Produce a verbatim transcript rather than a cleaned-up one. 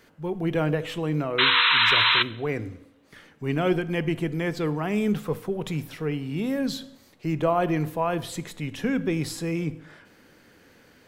but we don't actually know exactly when. We know that Nebuchadnezzar reigned for forty-three years. He died in five sixty-two B C,